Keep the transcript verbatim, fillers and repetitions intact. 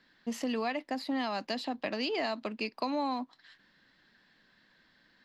Ese lugar es casi una batalla perdida, porque cómo,